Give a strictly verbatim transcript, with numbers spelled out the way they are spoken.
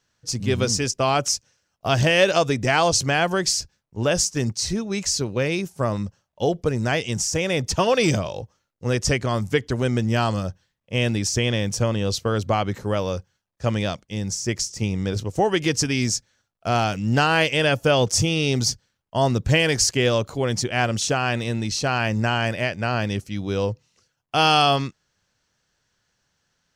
to give mm-hmm. us his thoughts ahead of the Dallas Mavericks, less than two weeks away from opening night in San Antonio when they take on Victor Wembanyama and the San Antonio Spurs. Bobby Karalla coming up in sixteen minutes. Before we get to these uh, nine N F L teams on the panic scale, according to Adam Shine in the Shine nine at nine, if you will, um,